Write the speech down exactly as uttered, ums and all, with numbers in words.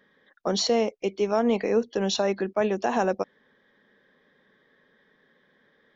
on see, et Ivaniga juhtunu sai küll palju tähelepanu